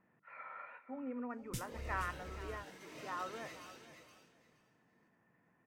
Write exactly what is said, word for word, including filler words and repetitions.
พรุ่งนี้มันวันหยุดราชการเราเรียกยาวด้วย